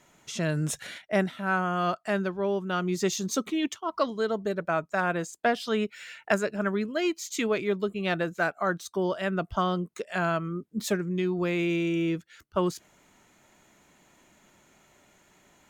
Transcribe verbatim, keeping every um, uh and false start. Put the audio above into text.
and how and the role of non-musicians. So can you talk a little bit about that, especially as it kind of relates to what you're looking at as that art school and the punk um, sort of new wave post